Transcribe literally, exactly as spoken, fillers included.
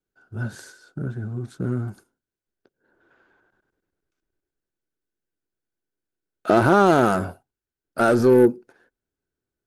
Was? Was ist Aha, also